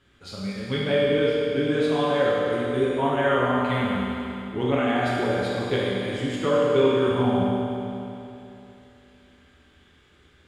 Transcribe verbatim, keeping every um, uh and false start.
So, I mean, we may do this, do this on air, or do it on air or on camera. We're going to ask Wes, okay, as you start to build your home,